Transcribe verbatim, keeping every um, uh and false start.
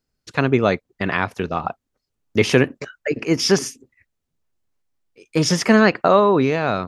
It's kind of be like an afterthought. They shouldn't like it's just it's just kind of like, oh yeah,